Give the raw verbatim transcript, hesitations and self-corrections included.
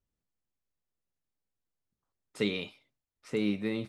Sí, sí, de mis